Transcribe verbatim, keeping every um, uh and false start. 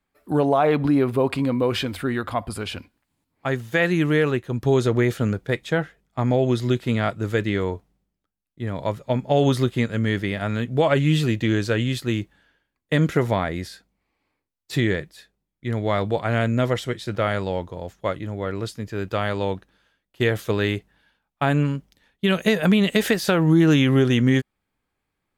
reliably evoking emotion through your composition? I very rarely compose away from the picture. I'm always looking at the video, you know, of, I'm always looking at the movie. And what I usually do is I usually improvise to it, you know, while what, and I never switch the dialogue off, what, you know, while listening to the dialogue carefully. And, you know, I mean, if it's a really, really movie,